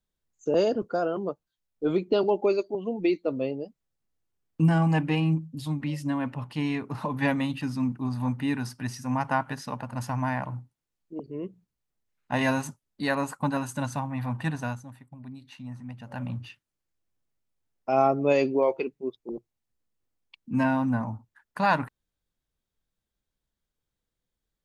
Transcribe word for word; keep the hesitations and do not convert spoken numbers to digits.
Sério, caramba. Eu vi que tem alguma coisa com zumbi também, né? Não, não é bem zumbis, não. É porque, obviamente, os, zum- os vampiros precisam matar a pessoa para transformar ela. Uhum. Aí elas, e elas, quando elas se transformam em vampiros, elas não ficam bonitinhas imediatamente. Ah, não é igual ao Crepúsculo. Não, não. Claro